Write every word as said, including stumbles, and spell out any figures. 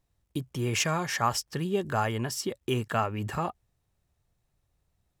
इत्येषा शास्त्रीयगायनस्य एका विधा।